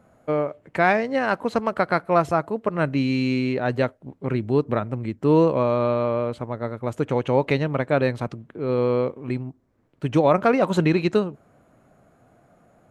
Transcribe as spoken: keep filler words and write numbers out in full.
Eh, kayaknya aku sama kakak kelas aku pernah diajak ribut berantem gitu eh, sama kakak kelas tuh cowok-cowok kayaknya mereka ada yang satu eh, lim, tujuh orang kali aku sendiri gitu